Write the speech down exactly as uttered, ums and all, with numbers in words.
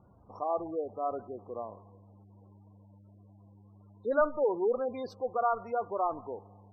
बुखार हुए तारक कुरान। इल्म तो हुजूर ने भी इसको करार दिया कुरान को।